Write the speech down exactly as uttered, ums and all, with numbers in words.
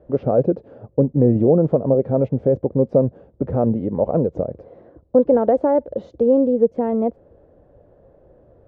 geschaltet und Millionen von amerikanischen Facebook-Nutzern bekamen die eben auch angezeigt. Und genau deshalb stehen die sozialen Netze